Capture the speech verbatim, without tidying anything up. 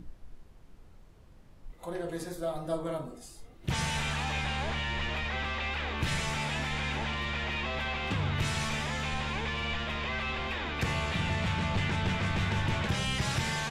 これがベセスダアンダーグラウンドです。